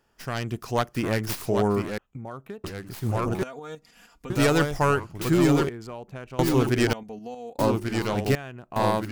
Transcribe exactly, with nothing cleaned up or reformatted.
trying to collect the eggs for the egg market, eggs market that way. But the other part too is I'll attach also a video down below. A video down again. Um,